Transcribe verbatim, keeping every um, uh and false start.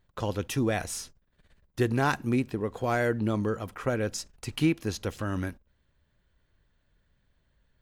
called a two S, did not meet the required number of credits to keep this deferment.